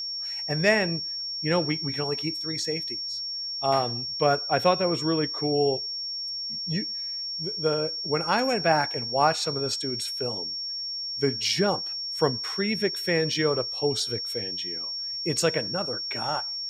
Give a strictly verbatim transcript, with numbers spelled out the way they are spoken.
And then, you know, we, we can only keep three safeties. Um, but I thought that was really cool. You, the, the when I went back and watched some of this dude's film, the jump from pre-Vic Fangio to post-Vic Fangio, it's like another guy.